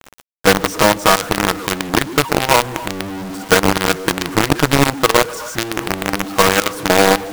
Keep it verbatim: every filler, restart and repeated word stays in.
wenn das tatsächlich eine mitbekommen habe. Und dann bin ich auf LinkedIn unterwegs gewesen und habe jedes Mal